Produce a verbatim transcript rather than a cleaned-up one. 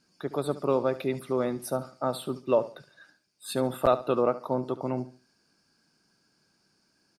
Che cosa prova e che influenza ha sul plot? Se un fatto lo racconto con un